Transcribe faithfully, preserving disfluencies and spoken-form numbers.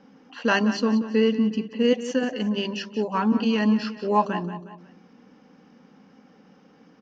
Fortpflanzung bilden die Pilze in den Sporangien Sporen.